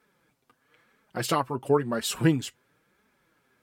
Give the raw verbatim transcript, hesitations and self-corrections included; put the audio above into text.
I stopped recording my swings